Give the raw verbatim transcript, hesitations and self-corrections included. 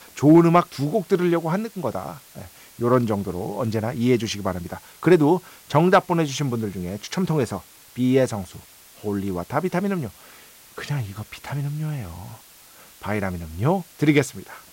좋은 음악 두 곡 들으려고 하는 거다. 이런 정도로 언제나 이해해 주시기 바랍니다. 그래도 정답 보내주신 분들 중에 추첨 통해서 비의 성수, 홀리와타 비타민 음료, 그냥 이거 비타민 음료예요. 바이라민 음료 드리겠습니다.